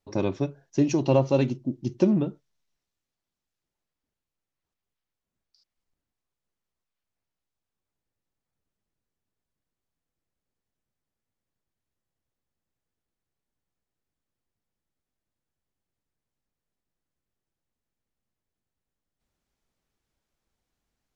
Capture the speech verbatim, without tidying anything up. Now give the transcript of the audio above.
tarafı. Sen hiç o taraflara git, gittin mi?